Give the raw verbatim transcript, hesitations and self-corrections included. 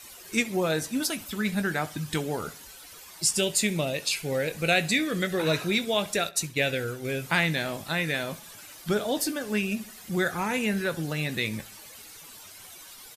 It was. It was like three hundred out the door. Still too much for it. But I do remember, like, we walked out together with... I know, I know. But ultimately, where I ended up landing,